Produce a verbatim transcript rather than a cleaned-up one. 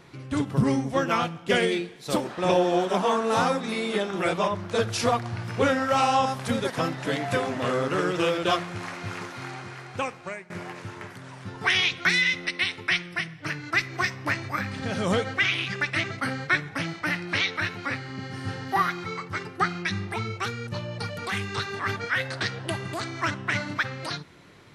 To prove we're not gay, so blow the horn loudly and rev up the truck. We're off to the country to murder the duck. Duck break.